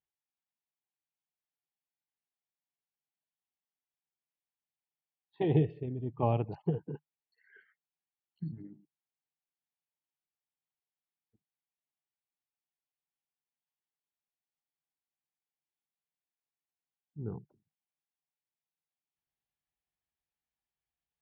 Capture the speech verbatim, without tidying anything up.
Sì, sì, mi ricordo. Mm. No.